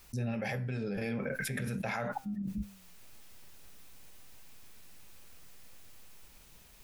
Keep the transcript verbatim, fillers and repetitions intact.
زين انا بحب فكره التحكم.